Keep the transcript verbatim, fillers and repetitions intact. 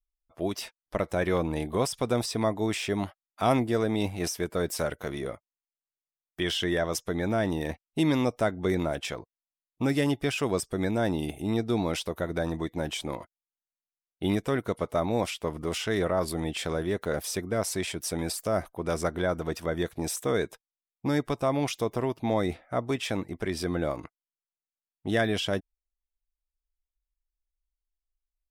Путь, протаренный Господом Всемогущим, ангелами и Святой Церковью. Пиши я воспоминания, именно так бы и начал. Но я не пишу воспоминаний и не думаю, что когда-нибудь начну. И не только потому, что в душе и разуме человека всегда сыщутся места, куда заглядывать вовек не стоит, но и потому, что труд мой обычен и приземлен. Я лишь один